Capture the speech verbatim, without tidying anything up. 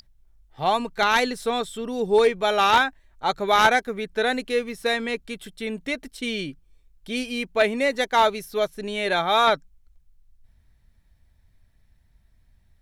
हम काल्हिसँ शुरू होयवला अखबारक वितरणके विषयमे किछु चिन्तित छी। की ई पहिने जकाँ विश्वसनीय रहत?